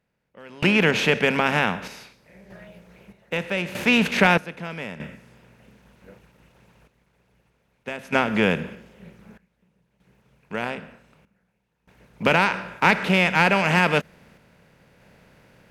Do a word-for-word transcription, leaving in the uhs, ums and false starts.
or leadership in my house. If a thief tries to come in, that's not good, right? But I, I can't, I don't have a